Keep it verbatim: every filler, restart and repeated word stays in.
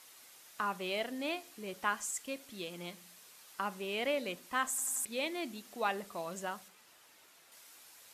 Averne le tasche piene. Avere le tasche piene di qualcosa.